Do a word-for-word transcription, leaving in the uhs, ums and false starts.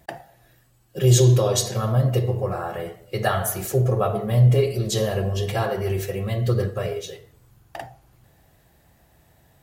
Risultò estremamente popolare ed anzi fu probabilmente il genere musicale di riferimento del paese.